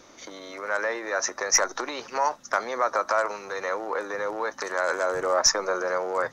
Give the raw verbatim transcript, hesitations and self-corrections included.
y una ley de asistencia al turismo. También va a tratar un D N U, el D N U este, la, la derogación del D N U este.